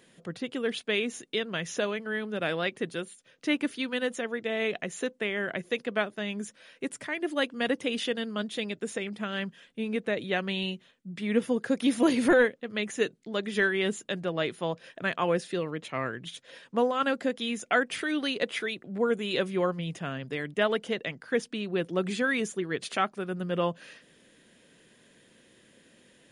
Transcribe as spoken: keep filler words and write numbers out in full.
particular space in my sewing room that I like to just take a few minutes every day. I sit there, I think about things. It's kind of like meditation and munching at the same time. You can get that yummy, beautiful cookie flavor. It makes it luxurious and delightful, and I always feel recharged. Milano cookies are truly a treat worthy of your me time. They are delicate and crispy with luxuriously rich chocolate in the middle.